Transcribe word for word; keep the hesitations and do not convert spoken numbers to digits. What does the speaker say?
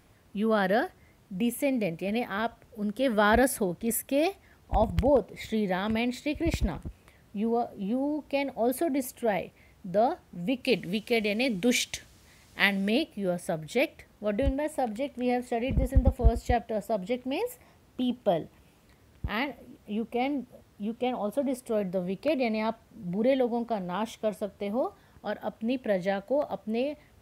You are a descendant, यानी आप उनके वारस हो, किसके? Of both Shri Ram and Shri Krishna. You you can also destroy the wicked, wicked यानी दुष्ट, and make your subject. What do you mean by subject? We have studied this in the first chapter. Subject means people. And you can you can also destroy the wicked, यानी आप बुरे लोगों का नाश कर सकते हो और अपनी प्रजा को, अपने